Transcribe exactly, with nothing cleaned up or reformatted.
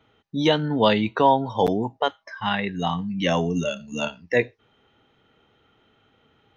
因為剛好不太冷又涼涼的